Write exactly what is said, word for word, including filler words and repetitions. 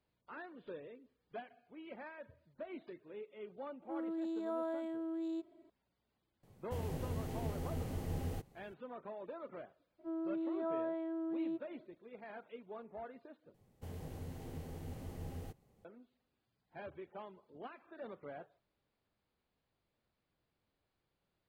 I'm saying that we had basically a one-party system in this country. Though some are called Republicans and some are called Democrats, the truth is we basically have a one-party system. Have become like the Democrats